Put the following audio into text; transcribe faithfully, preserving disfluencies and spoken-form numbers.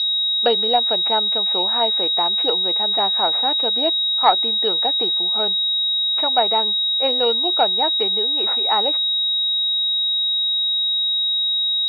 bảy mươi lăm phần trăm trong số hai phẩy tám triệu người tham gia khảo sát cho biết họ tin tưởng các tỷ phú hơn. Trong bài đăng, Elon Musk còn nhắc đến nữ nghị sĩ Alex